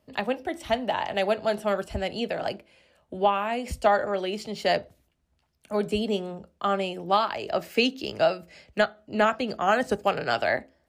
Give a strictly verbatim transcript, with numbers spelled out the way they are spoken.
I wouldn't pretend that. And I wouldn't want someone to pretend that either. Like, why start a relationship or dating on a lie of faking, of not, not being honest with one another?